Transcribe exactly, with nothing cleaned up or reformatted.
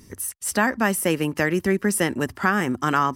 Start by saving thirty-three percent with Prime on all